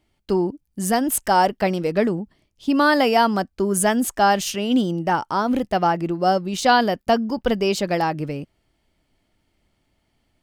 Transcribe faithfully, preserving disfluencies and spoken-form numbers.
ಮತ್ತು ಜ಼ನ್ಸ್ಕಾರ್ ಕಣಿವೆಗಳು ಹಿಮಾಲಯ ಮತ್ತು ಜ಼ನ್ಸ್ಕಾರ್ ಶ್ರೇಣಿಯಿಂದ ಆವೃತವಾಗಿರುವ ವಿಶಾಲ ತಗ್ಗು ಪ್ರದೇಶಗಳಾಗಿವೆ.